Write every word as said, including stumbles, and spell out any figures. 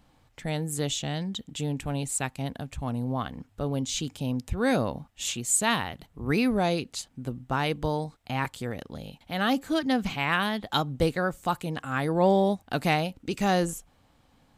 transitioned June twenty-second of twenty-one. But when she came through, she said, rewrite the Bible accurately. And I couldn't have had a bigger fucking eye roll, okay? Because